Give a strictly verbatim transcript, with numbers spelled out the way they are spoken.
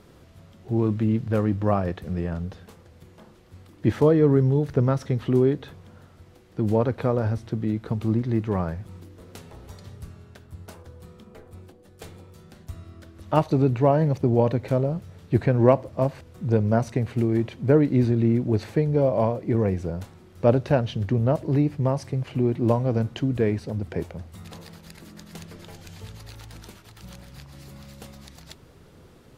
who will be very bright in the end. Before you remove the masking fluid, the watercolor has to be completely dry. After the drying of the watercolor, you can rub off the masking fluid very easily with finger or eraser. But attention, do not leave masking fluid longer than two days on the paper.